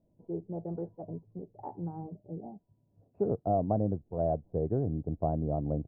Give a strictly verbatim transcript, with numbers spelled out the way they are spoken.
which is November seventeenth at nine a m Sure. Uh, my name is Brad Sager, and you can find me on LinkedIn.